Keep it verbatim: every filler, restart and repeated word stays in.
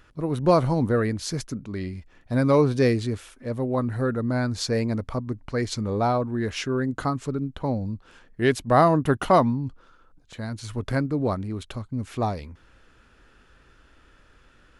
but it was brought home very insistently, and in those days if ever one heard a man saying in a public place in a loud, reassuring, confident tone, "It's bound to come," the chances were ten to one he was talking of flying.